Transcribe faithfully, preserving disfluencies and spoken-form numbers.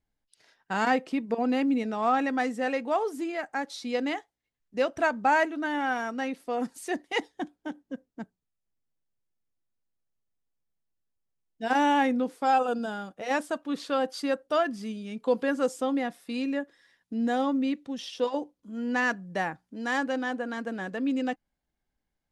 Ai, que bom, né, menina? Olha, mas ela é igualzinha a tia, né? Deu trabalho na, na infância. Ai, não fala não. Essa puxou a tia todinha. Em compensação, minha filha não me puxou nada. Nada, nada, nada, nada. A menina.